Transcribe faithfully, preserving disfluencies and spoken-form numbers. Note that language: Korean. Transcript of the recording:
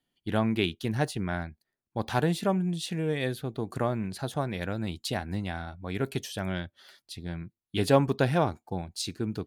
이런 게 있긴 하지만 뭐 "다른 실험실에서도 그런 사소한 에러는 있지 않느냐." 뭐 이렇게 주장을 지금 예전부터 해 왔고 지금도